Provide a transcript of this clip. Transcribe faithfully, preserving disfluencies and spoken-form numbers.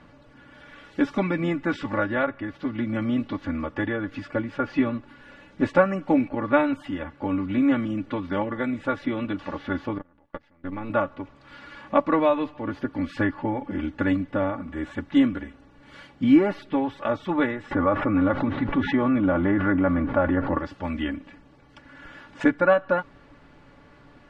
Es conveniente subrayar que estos lineamientos en materia de fiscalización están en concordancia con los lineamientos de organización del proceso de revocación de mandato aprobados por este Consejo el treinta de septiembre. Y estos, a su vez, se basan en la Constitución y la ley reglamentaria correspondiente. Se trata